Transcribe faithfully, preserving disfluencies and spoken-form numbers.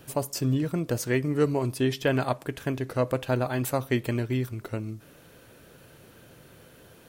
Faszinierend, dass Regenwürmer und Seesterne abgetrennte Körperteile einfach regenerieren können.